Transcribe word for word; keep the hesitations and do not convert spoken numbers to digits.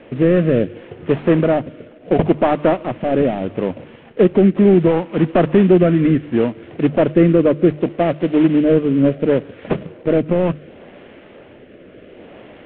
che sembra occupata a fare altro. E concludo ripartendo dall'inizio, ripartendo da questo passo voluminoso di nostre proposte.